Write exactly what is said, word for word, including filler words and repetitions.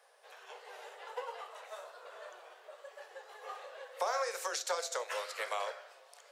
Finally, the first Touchstone balloons came out.